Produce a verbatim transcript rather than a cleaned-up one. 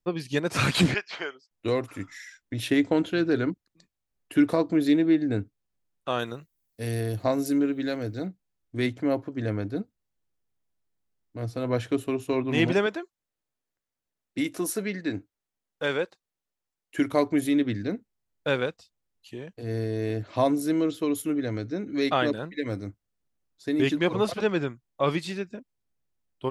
Da biz gene takip etmiyoruz. dört üç. Bir şeyi kontrol edelim. Türk halk müziğini bildin. Aynen. Ee, Hans Zimmer'i bilemedin. Wake Me Up'ı bilemedin. Ben sana başka soru sordum Neyi mu? bilemedim? Beatles'ı bildin. Evet. Türk halk müziğini bildin. Evet. İki. Ee, Hans Zimmer sorusunu bilemedin. Wake Me Up'ı Aynen. bilemedin. Senin Wake iki Me Up'ı doğru nasıl var. bilemedim? Avicii dedim.